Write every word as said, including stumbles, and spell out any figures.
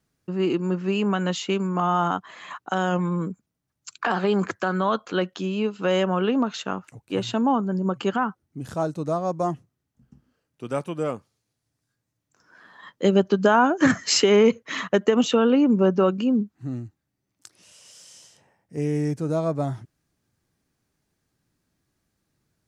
מביאים אנשים ערים קטנות לקייב, והם עולים עכשיו. אוקיי. יש המון, אני מכירה. מיכל, תודה רבה. תודה, תודה. ותודה שאתם שואלים ודואגים. תודה רבה.